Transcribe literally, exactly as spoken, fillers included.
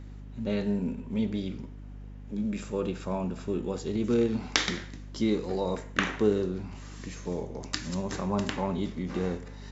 and then maybe before they found the food was edible, they kill a lot of people before, you know, someone found it with the